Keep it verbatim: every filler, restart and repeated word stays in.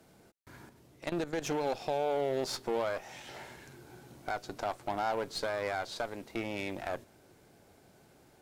Individual holes, boy, that's a tough one. I would say uh, seventeen at